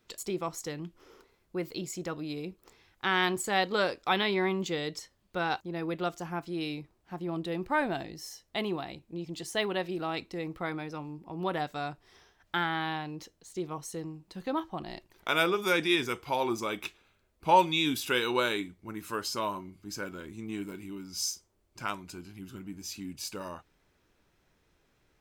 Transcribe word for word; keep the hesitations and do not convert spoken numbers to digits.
Steve Austin with E C W and said, look, I know you're injured, but, you know, we'd love to have you have you on doing promos anyway. And you can just say whatever you like, doing promos on, on whatever. And Steve Austin took him up on it. And I love the idea is that Paul is like, Paul knew straight away when he first saw him, he said that he knew that he was talented and he was going to be this huge star.